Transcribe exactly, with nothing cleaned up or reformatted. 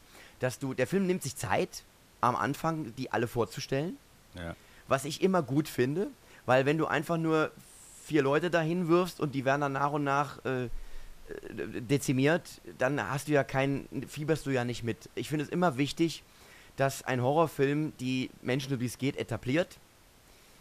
dass du, der Film nimmt sich Zeit, am Anfang die alle vorzustellen, ja. was ich immer gut finde, weil wenn du einfach nur vier Leute dahin wirfst und die werden dann nach und nach äh, dezimiert, dann hast du ja kein, fieberst du ja nicht mit. Ich finde es immer wichtig, dass ein Horrorfilm die Menschen, um die es geht, etabliert,